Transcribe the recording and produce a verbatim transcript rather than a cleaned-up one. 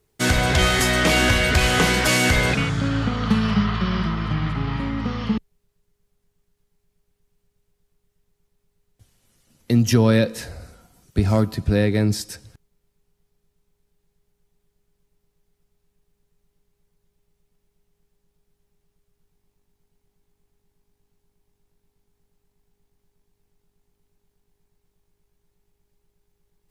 Enjoy it. Be hard to play against.